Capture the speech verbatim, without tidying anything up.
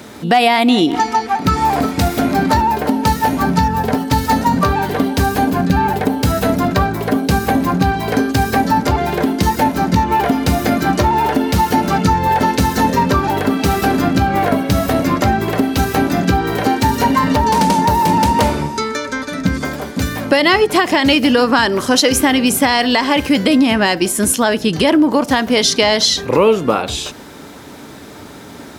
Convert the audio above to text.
بياني. بەناوی تاکانەی دلۆڤان خۆشەویستانی بیسار لە هەر کوێ دەنگێمە بیستن سڵاوێکی گەرم و گۆڕتان پێشکەش ڕۆژ باش.